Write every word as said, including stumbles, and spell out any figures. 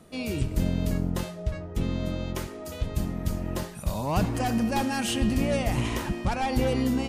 Вот тогда наши две параллельные